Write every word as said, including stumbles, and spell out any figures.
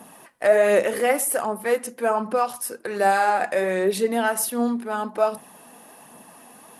Euh, reste en fait, peu importe la euh, génération, peu importe